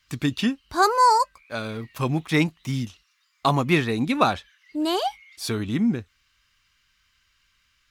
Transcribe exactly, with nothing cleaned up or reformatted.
peki? Pamuk. Ee, pamuk renk değil. Ama bir rengi var. Ne? Söyleyeyim mi?